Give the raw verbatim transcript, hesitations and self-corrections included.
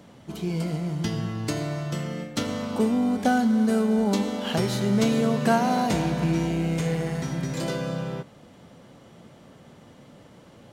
一天孤单的我还是没有改变。